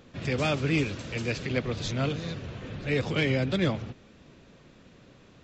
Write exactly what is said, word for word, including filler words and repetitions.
Se va a abrir el desfile procesional. Eh, eh, Antonio.